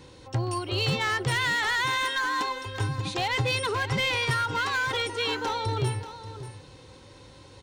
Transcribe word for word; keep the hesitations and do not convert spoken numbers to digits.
পুরিয়া গেল সেদিন হতে আমার জীবন